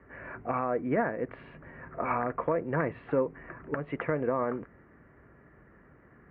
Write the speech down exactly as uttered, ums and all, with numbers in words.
Uh, yeah, it's uh, quite nice. So once you turn it on,